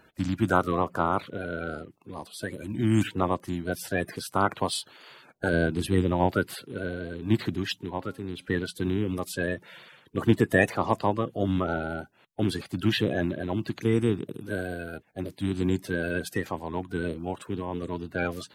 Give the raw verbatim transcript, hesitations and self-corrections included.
Die liepen daar door elkaar. Uh, laten we zeggen, een uur nadat die wedstrijd gestaakt was. Uh, de Zweden nog altijd uh, niet gedoucht, nog altijd in hun spelerstenue, omdat zij nog niet de tijd gehad hadden om, uh, om zich te douchen en, en om te kleden. Uh, en dat duurde niet. Uh, Stefan van Ock, de woordvoerder van de Rode Duivels,